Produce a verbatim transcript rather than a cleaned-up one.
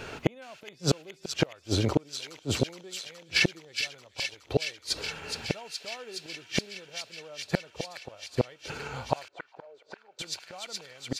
He now faces a list of charges, including malicious wounding and shooting a gun in a public place. It all started with a shooting that happened around ten o'clock last night. Officer Charles Singleton shot a man